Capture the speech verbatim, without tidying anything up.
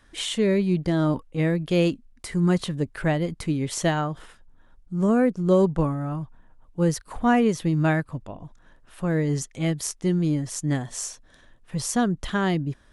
sure you don't arrogate too much of the credit to yourself. Lord Loughborough was quite as remarkable for his abstemiousness for some time before